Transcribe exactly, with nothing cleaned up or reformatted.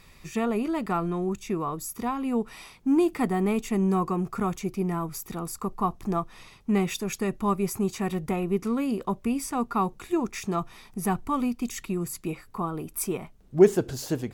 žele ilegalno ući u Australiju, nikada neće nogom kročiti na australsko kopno, nešto što je povjesničar David Lee opisao kao ključno za politički uspjeh koalicije. With the Pacific